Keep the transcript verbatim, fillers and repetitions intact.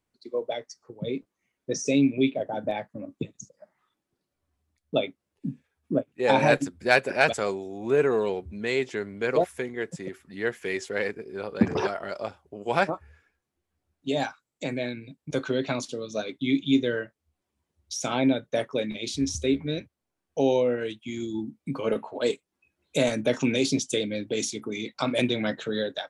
to go back to Kuwait. The same week I got back from Afghanistan. Like, like yeah, that's a, that's that's a literal major middle finger to your face, right? Like, uh, what? Yeah, and then the career counselor was like, you either sign a declination statement or you go to Kuwait. And declination statement, basically, I'm ending my career at that